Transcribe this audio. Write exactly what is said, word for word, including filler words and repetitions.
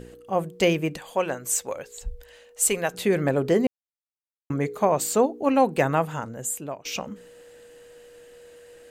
av David Hollandsworth. Signaturmelodin är Mykaso och loggan av Hannes Larsson.